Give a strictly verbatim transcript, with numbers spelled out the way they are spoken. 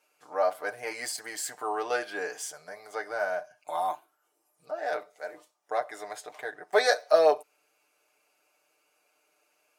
rough. And he used to be super religious and things like that. Wow. No, yeah, Eddie Brock is a messed up character. But yeah, uh,